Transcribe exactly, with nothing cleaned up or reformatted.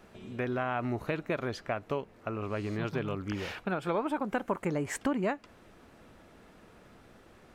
de la mujer que rescató a los balleneros del olvido. Bueno, se lo vamos a contar porque la historia